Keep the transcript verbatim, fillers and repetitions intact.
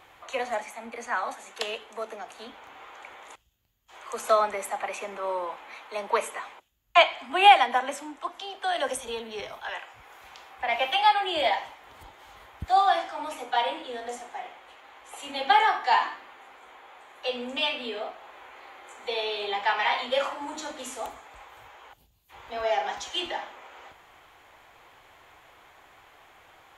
Quiero saber si están interesados, así que voten aquí, justo donde está apareciendo la encuesta. Eh, voy a adelantarles un poquito de lo que sería el video. A ver, para que tengan una idea, todo es cómo se paren y dónde se paren. Si me paro acá, en medio de la cámara, y dejo mucho piso, me voy a dar más chiquita.